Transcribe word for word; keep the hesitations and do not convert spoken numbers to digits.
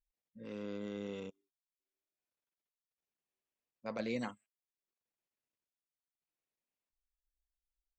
Eh, la balena?